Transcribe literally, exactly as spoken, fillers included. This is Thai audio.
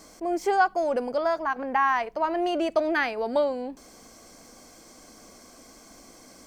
มึงเชื่อกูเดี๋ยวมึงก็เลิกรักมันได้แต่ว่ามันมีดีตรงไหนวะมึง